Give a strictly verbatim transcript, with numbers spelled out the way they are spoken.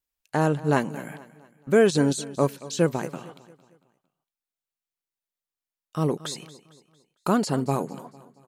Al Langer. Versions of Survival. Aluksi. Kansanvaunu.